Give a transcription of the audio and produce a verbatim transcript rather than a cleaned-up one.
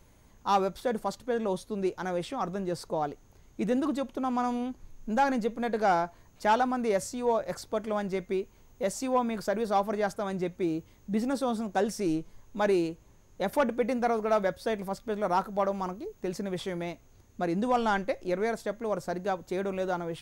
ఆ website first పేజ్లో వస్తుంది అనే విషయం అర్థం చేసుకోవాలి. ఇది ఎందుకు చెప్తున్నాం మనం? ఇందాక నేను చెప్పినట్టుగా చాలామంది ఎస్ఈఓ ఎక్స్పర్ట్లు అని చెప్పి ఎస్ఈఓ మీకు సర్వీస్ ఆఫర్ చేస్తామని చెప్పి బిజినెస్ ఓనర్స్ని కలిసి మరి ఎఫర్ట్ పెట్టిన తర్వాత కూడా వెబ్సైట్లు ఫస్ట్ పేజ్లో రాకపోవడం మనకి తెలిసిన విషయమే. మరి ఎందువల్ల అంటే ఇరవై ఆరు స్టెప్లు వారు సరిగ్గా చేయడం లేదు అన్న విషయం